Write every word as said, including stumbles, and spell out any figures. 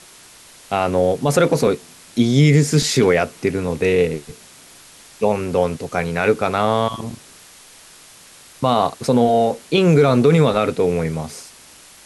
あの、まあ、それこそイギリス史をやってるので、ロンドンとかになるかな。まあ、その、イングランドにはなると思います。